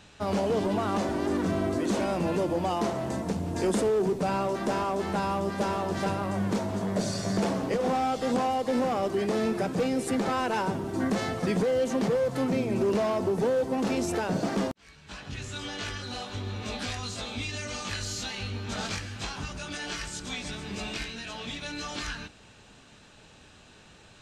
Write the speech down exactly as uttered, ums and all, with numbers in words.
Me chamo Lobo Mal, me chamo Lobo Mal. Eu sou o tal, tal, tal, tal, tal. Eu rodo, rodo, rodo e nunca penso em parar. Se vejo um broto lindo, logo vou conquistar.